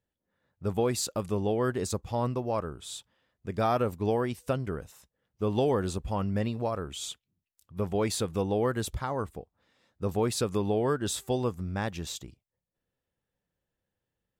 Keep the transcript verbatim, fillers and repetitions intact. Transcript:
The voice of the Lord is upon the waters. The God of glory thundereth. The Lord is upon many waters. The voice of the Lord is powerful. The voice of the Lord is full of majesty.